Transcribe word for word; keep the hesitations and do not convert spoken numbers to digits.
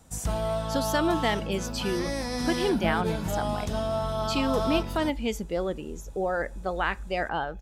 So some of them is to put him down in some way, to make fun of his abilities or the lack thereof,